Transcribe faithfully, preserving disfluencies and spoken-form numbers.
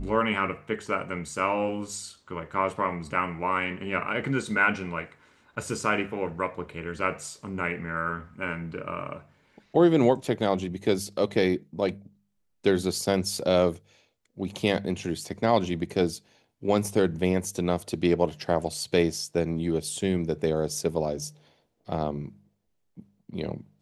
learning how to fix that themselves could like cause problems down the line. And yeah, I can just imagine like a society full of replicators. That's a nightmare. And uh or even warp technology, because okay, like there's a sense of we can't introduce technology because once they're advanced enough to be able to travel space, then you assume that they are a civilized um you know